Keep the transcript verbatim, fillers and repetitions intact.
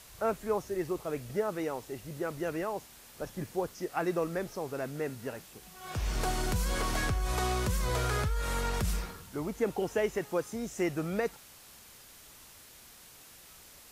influencer les autres avec bienveillance. Et je dis bien bienveillance parce qu'il faut aller dans le même sens, dans la même direction. Le huitième conseil, cette fois-ci, c'est de mettre